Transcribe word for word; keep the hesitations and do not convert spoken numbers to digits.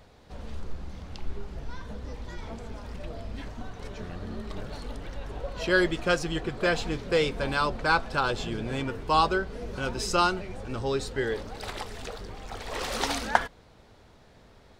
Sherry, because of your confession of faith, I now baptize you in the name of the Father, and of the Son, and the Holy Spirit.